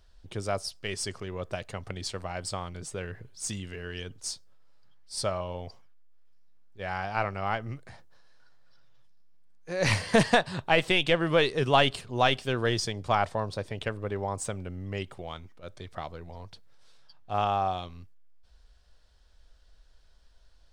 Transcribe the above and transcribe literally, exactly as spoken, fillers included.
because that's basically what that company survives on, is their Z variants. So, yeah, I don't know. I'm. I think everybody like like their racing platforms. I think everybody wants them to make one, but they probably won't. Um.